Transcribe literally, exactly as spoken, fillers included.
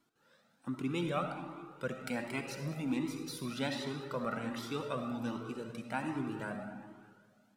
En primer lloc, perquè aquests moviments sorgeixen com a reacció al model identitari dominant.